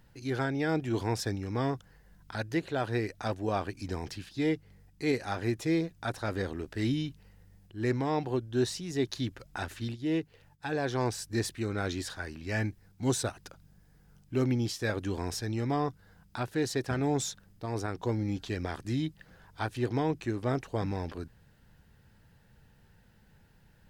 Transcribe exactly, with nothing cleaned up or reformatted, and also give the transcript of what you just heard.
iranien du renseignement a déclaré avoir identifié et arrêté à travers le pays les membres de six équipes affiliées à l'agence d'espionnage israélienne Mossad. Le ministère du Renseignement a fait cette annonce dans un communiqué mardi, affirmant que vingt-trois membres